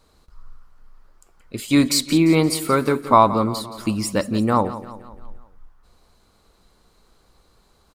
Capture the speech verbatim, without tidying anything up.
If you experience further problems, please let me know.